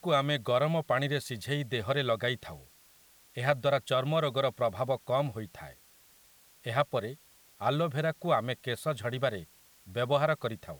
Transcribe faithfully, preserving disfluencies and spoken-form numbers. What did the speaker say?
କୁ ଆମେ ଗରମ ପାଣିରେ ସିଝେଇ ଦେହରେ ଲଗାଇଥାଉ, ଏହାଦ୍ୱାରା ଚର୍ମରୋଗର ପ୍ରଭାବ କମ୍ ହୋଇଥାଏ । ଏହାପରେ ଆଲୋଭେରାକୁ ଆମେ କେଶ ଝଡ଼ିବାରେ ବ୍ୟବହାର କରିଥାଉ ।